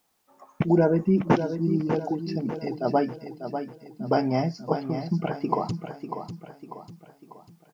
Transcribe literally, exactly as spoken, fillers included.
Hura beti ez dugu irakurtzen eta bai, baina ez oso zen praktikoa.